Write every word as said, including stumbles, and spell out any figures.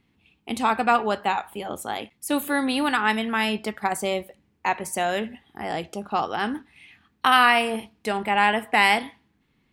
and talk about what that feels like. So for me, when I'm in my depressive episode, I like to call them, I don't get out of bed.